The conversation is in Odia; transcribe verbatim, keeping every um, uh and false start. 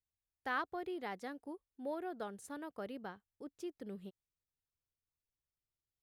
ତା'ପରି ରାଜାଙ୍କୁ ମୋର ଦଂଶନ କରିବା ଉଚିତ୍ ନୁହେଁ ।